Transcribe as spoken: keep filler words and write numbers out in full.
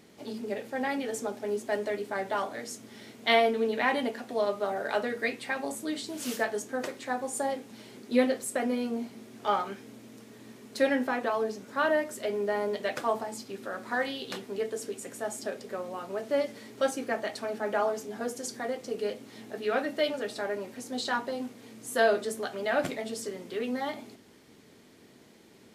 You can get it for ninety dollars this month when you spend thirty-five dollars. And when you add in a couple of our other great travel solutions, you've got this perfect travel set, you end up spending um, two hundred five dollars in products, and then that qualifies you for a party. You can get the Sweet Success tote to go along with it. Plus you've got that twenty-five dollars in Hostess credit to get a few other things or start on your Christmas shopping. So just let me know if you're interested in doing that.